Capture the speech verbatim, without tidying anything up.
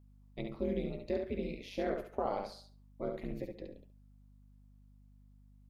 including Deputy Sheriff Price, were convicted.